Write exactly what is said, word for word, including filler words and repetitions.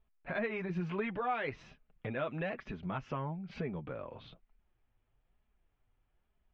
Hey, this is Lee Brice, and up next is my song, Single Bells.